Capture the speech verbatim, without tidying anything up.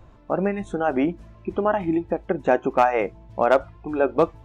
और मैंने सुना भी कि तुम्हारा हीलिंग फैक्टर जा चुका है और अब तुम लगभग